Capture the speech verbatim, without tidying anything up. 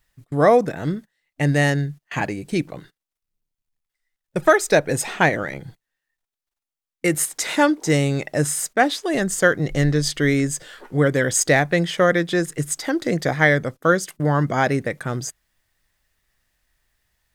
grow them, and then how do you keep them? The first step is hiring. It's tempting, especially in certain industries where there are staffing shortages, it's tempting to hire the first warm body that comes